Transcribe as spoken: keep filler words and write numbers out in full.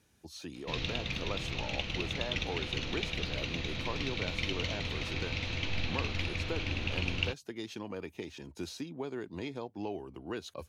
C or bad cholesterol who has had or is at risk of having a cardiovascular adverse event. Merck is studying an investigational medication to see whether it may help lower the risk of